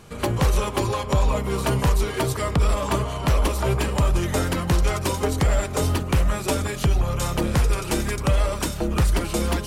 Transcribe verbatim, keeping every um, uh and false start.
Позабыла бала без эмоций и скандала. До последнего дыхания был готов искать нас. Время залечило раны, это же неправда. Расскажи, о